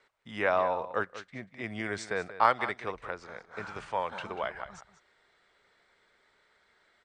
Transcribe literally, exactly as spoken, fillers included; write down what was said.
yell or in, in unison, "I'm going to kill the president," into the phone to the White House.